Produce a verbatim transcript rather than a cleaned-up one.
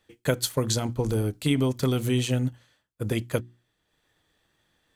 cut, for example, the cable television, they cut